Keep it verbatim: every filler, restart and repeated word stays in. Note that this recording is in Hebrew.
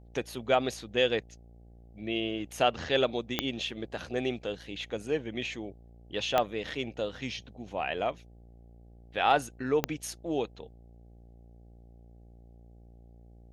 תצוגה מסודרת מצד חיל המודיעין שמתכננים תרחיש כזה, ומישהו ישב והכין תרחיש תגובה אליו, ואז לא ביצעו אותו.